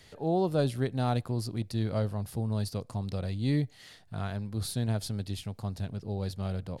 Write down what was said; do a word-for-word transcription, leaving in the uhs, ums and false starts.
All of those written articles that we do over on full noise dot com dot a u, uh, and we'll soon have some additional content with always moto dot